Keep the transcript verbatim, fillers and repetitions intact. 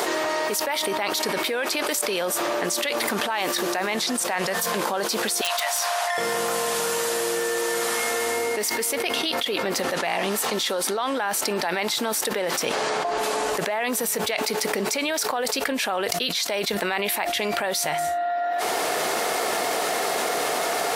especially thanks to the purity of the steels and strict compliance with dimension standards and quality procedures. The specific heat treatment of the bearings ensures long-lasting dimensional stability. The bearings are subjected to continuous quality control at each stage of the manufacturing process.